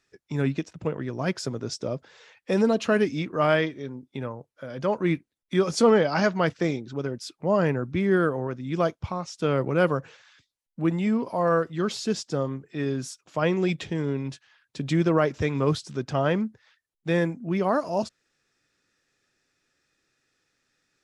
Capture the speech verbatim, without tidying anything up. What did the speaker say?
you know, you get to the point where you like some of this stuff. And then I try to eat right. And, you know, I don't read, you know, so anyway, I have my things, whether it's wine or beer or whether you like pasta or whatever. When you are, your system is finely tuned to do the right thing most of the time, then we are also